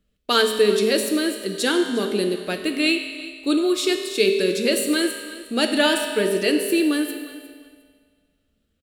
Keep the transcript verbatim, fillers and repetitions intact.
پانٛژتٲجی ہَس منٛز جنگ مۄکلنہٕ پتہٕ گٔیۍ کُنوُہ شیتھ شیٚتٲجی ہَس منٛز مدراس پریذیڈنسی منٛز۔